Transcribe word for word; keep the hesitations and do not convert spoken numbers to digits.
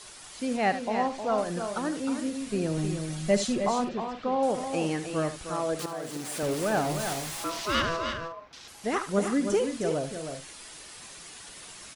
She had also an uneasy feeling that she ought to scold Anne for apologizing so well. That was ridiculous.